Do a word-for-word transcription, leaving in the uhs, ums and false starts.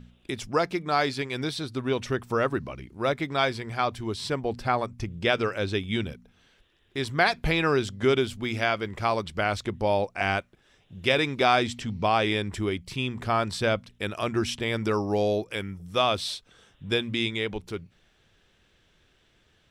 It's recognizing, and this is the real trick for everybody, recognizing how to assemble talent together as a unit. Is Matt Painter as good as we have in college basketball at getting guys to buy into a team concept and understand their role, and thus then being able to